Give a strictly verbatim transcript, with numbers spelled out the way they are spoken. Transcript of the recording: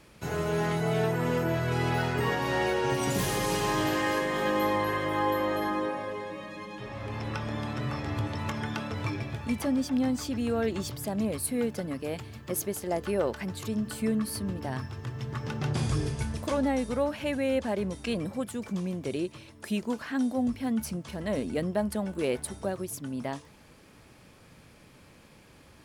이천이십년 십이월 이십삼일 수요일 저녁에 에스비에스 라디오 간추린 주요 뉴스입니다. 코로나십구로 해외에 발이 묶인 호주 국민들이 귀국 항공편 증편을 연방정부에 촉구하고 있습니다.